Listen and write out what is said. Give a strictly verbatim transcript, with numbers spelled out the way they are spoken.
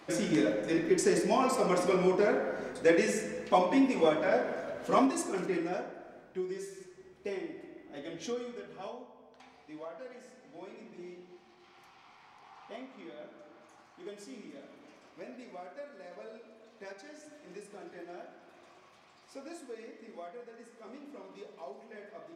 See here, it's a small submersible motor that is pumping the water from this container to this tank. I can show you that how the water is going in the tank here. You can see here, when the water level touches in this container, so this way the water that is coming from the outlet of the